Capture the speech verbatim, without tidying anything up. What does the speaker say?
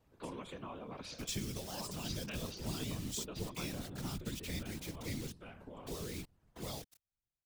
Quarterfinale to the last time that the Lions in a conference championship game was were well